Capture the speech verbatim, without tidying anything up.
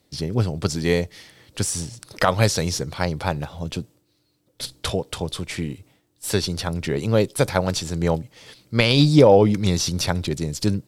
为什么不直接就是赶快审一审、判一判，然后就拖拖出去射行枪决？因为在台湾其实没有没有免刑枪决这件事，就是